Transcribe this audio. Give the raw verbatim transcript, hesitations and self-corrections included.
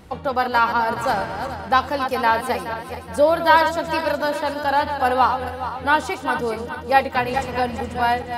ऑक्टोबरला हा अर्ज दाखल केला जाईल। जोरदार शक्ती प्रदर्शन करत परवा नाशिक मधून या ठिकाणी छगन भुजबळ